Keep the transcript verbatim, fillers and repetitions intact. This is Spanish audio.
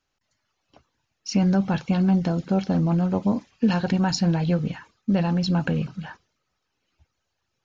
Siendo parcialmente autor del monólogo "Lágrimas en la lluvia", de la misma película.